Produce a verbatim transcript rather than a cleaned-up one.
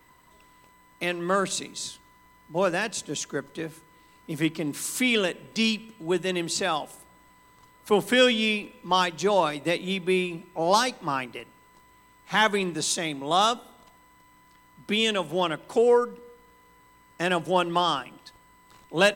and mercies. Boy, that's descriptive. If he can feel it deep within himself. Fulfill ye my joy, that ye be like-minded, having the same love, being of one accord, and of one mind. Let